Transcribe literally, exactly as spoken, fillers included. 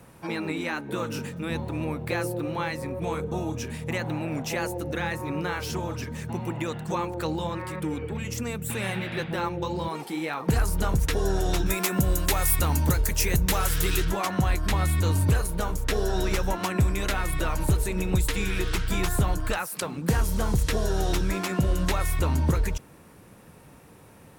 Я доджи, но это мой кастомайзинг, мой оуджи. Рядом мы часто дразним наш оджи. Попадет к вам в колонки. Тут уличные псы, они для дам баллонки. Я газ дам в пол, минимум вас там. Прокачать бас, делит два майк мастерс. Газ дам в пол, я вам маню не раз дам. Зацени мой стиль, такие в саунд кастом. Газ дам в пол, минимум вас там. Прокачать